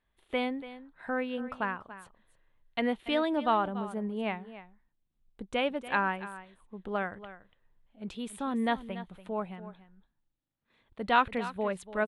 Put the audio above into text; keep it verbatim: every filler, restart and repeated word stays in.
thin, hurrying clouds, and the feeling of autumn was in the air. But David's eyes were blurred, and he saw nothing before him. The doctor's voice broke